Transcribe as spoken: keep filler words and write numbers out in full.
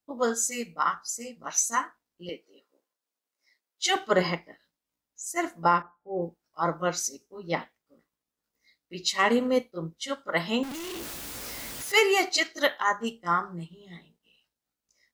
उबल से बाप से वर्षा लेते हो। चुप रहकर सिर्फ बाप को और वर्षे को याद करो। पिछाड़ी में तुम चुप रहेंगे, फिर यह चित्र आदि काम नहीं आएंगे।